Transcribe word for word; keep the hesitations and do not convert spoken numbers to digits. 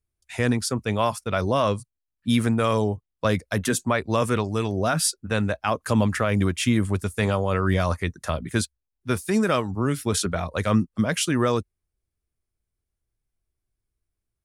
handing something off that I love, even though like I just might love it a little less than the outcome I'm trying to achieve with the thing I want to reallocate the time. Because the thing that I'm ruthless about, like I'm, I'm actually relatively